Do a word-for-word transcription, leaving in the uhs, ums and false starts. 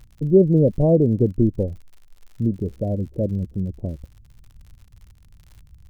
Forgive me a pardon, good people. Mudra shouted suddenly from the cart.